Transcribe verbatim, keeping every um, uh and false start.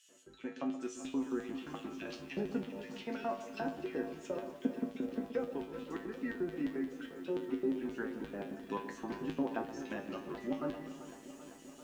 when it comes to slippery content. And it's a book that came out last year, so yo, we're here for the big Asian American books, original X-Men number one.